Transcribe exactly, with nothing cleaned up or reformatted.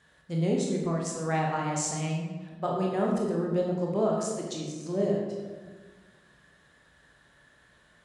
The news reports the rabbi as saying, "But we know through the rabbinical books that Jesus lived."